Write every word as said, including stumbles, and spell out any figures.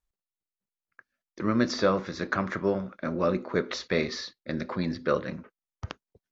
The room itself is a comfortable and well-equipped space in the Queen's Building.